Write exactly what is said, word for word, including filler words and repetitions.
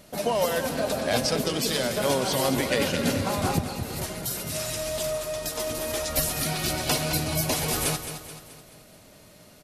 Forward, and Santa Lucia goes on vacation.